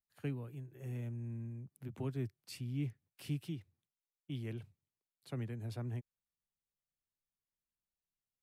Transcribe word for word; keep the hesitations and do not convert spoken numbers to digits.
skriver ind, øh, vi burde tie Kiki ihjel, som i den her sammenhæng.